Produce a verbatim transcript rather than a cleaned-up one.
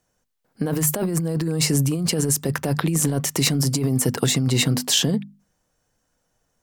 Na wystawie znajdują się zdjęcia ze spektakli z lat tysiąc dziewięćset osiemdziesiąt trzy